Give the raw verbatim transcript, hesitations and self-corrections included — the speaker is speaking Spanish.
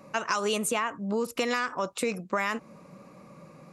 audiencia, búsquenla, o Trick Brand.